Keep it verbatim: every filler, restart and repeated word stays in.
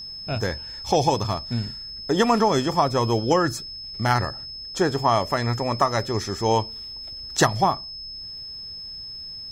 嗯、对，厚厚的哈。嗯，英文中有一句话叫做 "Words matter"， 这句话翻译成中文大概就是说，讲话